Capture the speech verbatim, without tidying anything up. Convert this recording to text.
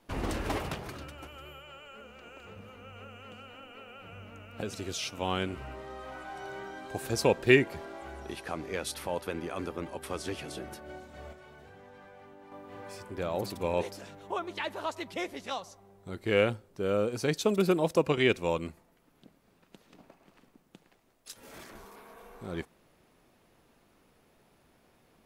Hässliches Schwein. Professor Pig. Ich kann erst fort, wenn die anderen Opfer sicher sind. Wie sieht denn der aus überhaupt? Bitte, hol mich einfach aus dem Käfig raus! Okay, der ist echt schon ein bisschen oft operiert worden. Ja, die